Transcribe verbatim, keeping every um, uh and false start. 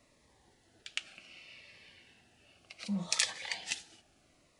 Oh, lovely.